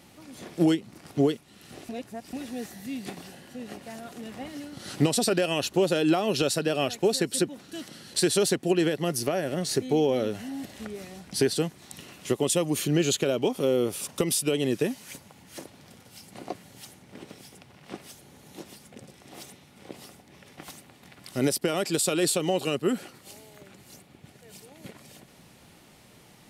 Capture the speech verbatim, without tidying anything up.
Oui, oui. Oui, moi, je me suis dit, j'ai quarante-neuf ans, là. Non, ça, ça dérange pas. L'âge, ça dérange pas. C'est pour tout. C'est ça, c'est pour les vêtements d'hiver, hein. C'est pas... Euh... Euh... C'est ça. Je vais continuer à vous filmer jusqu'à là-bas, euh, comme si de rien n'était. En espérant que le soleil se montre un peu.